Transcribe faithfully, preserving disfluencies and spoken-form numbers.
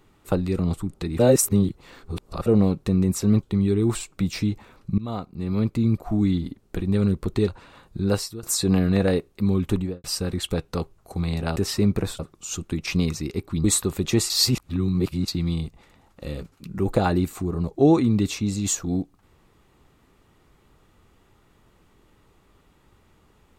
fallirono tutte di Destiny, erano tendenzialmente migliori auspici, ma nei momenti in cui prendevano il potere la situazione non era molto diversa rispetto a come era sempre sotto i cinesi, e quindi questo fece sì che i lunghissimi eh, locali furono o indecisi su